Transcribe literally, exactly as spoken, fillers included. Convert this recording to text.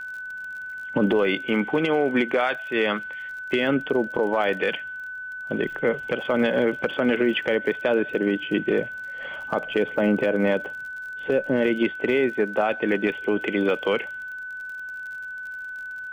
doi. Impune o obligație pentru provideri, adică persoane, persoane juridice care prestează servicii de acces la internet, să înregistreze datele despre utilizatori.